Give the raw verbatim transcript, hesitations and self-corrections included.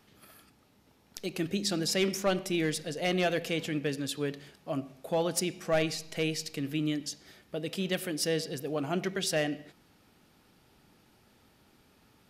It competes on the same frontiers as any other catering business would on quality, price, taste, convenience. But the key difference is, is that one hundred percent